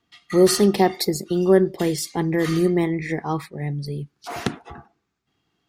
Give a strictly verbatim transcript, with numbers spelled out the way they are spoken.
Wilson kept his England place under new manager Alf Ramsey.